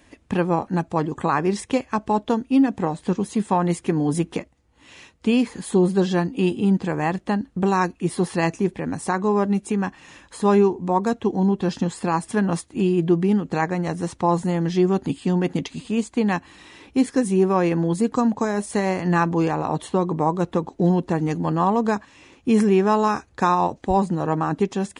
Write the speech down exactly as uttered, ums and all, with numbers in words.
prvo na polju klavirske, a potom i na prostoru simfonijske muzike. Tih, suzdržan i introvertan, blag i susretljiv prema sagovornicima, svoju bogatu unutrašnju strastvenost i dubinu traganja za spoznajom životnih i umetničkih istina iskazivao je muzikom koja se nabujala od tog bogatog unutarnjeg monologa, izlivala kao pozno romantičarski